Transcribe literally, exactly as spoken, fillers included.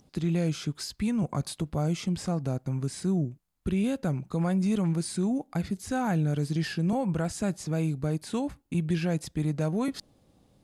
стреляющих в спину отступающим солдатам ВСУ. При этом командирам ВСУ официально разрешено бросать своих бойцов и бежать с передовой в